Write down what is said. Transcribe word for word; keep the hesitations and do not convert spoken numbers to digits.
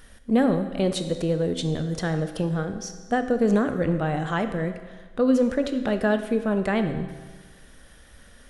No, answered the theologian of the time of King Hans, that book is not written by a Heiberg, but was imprinted by Godfrey von Geiman.